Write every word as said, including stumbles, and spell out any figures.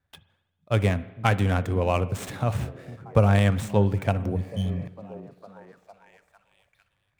Again, I do not do a lot of the stuff, but I am slowly kind of working